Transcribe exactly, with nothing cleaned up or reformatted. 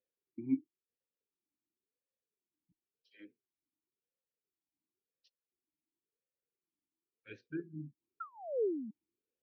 Ujú. Sí. Pues sí.